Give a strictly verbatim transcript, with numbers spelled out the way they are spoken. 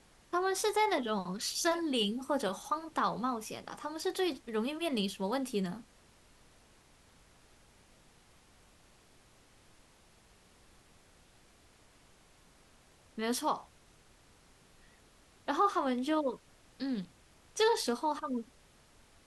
他们是在那种森林或者荒岛冒险的，他们是最容易面临什么问题呢？没有错。然后他们就，嗯，这个时候他们